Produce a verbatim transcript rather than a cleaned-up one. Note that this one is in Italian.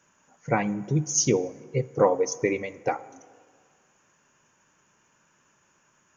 fra intuizioni e prove sperimentali.